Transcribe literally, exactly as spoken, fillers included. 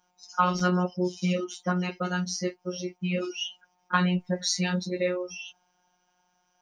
Els hemofilius també poden ser positius en infeccions greus.